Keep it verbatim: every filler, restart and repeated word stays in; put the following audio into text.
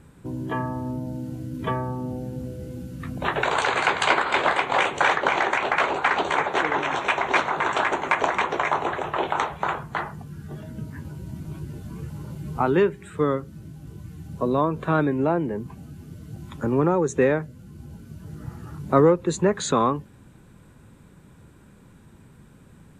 I lived for a long time in London, and when I was there, I wrote this next song.